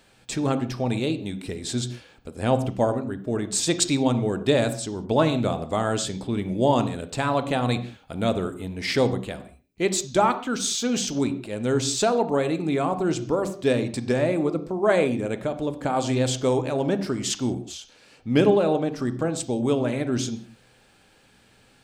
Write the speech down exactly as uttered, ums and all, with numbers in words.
two hundred twenty-eight new cases, but the health department reported sixty-one more deaths that were blamed on the virus, including one in Attala County, another in Neshoba County. It's Doctor Seuss Week, and they're celebrating the author's birthday today with a parade at a couple of Kosciuszko elementary schools. Middle elementary principal Will Anderson